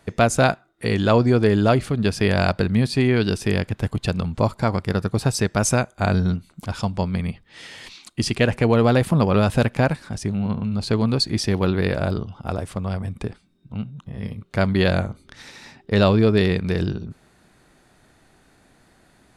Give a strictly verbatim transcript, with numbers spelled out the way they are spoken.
te pasa el audio del iPhone, ya sea Apple Music o ya sea que estés escuchando un podcast o cualquier otra cosa, se pasa al, al HomePod Mini. Y si quieres que vuelva al iPhone, lo vuelves a acercar, así unos segundos, y se vuelve al, al iPhone nuevamente. Eh, cambia el audio de, del...